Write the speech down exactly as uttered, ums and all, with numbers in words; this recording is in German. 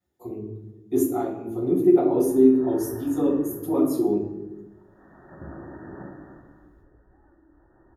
Ist ein vernünftiger Ausweg aus dieser Situation.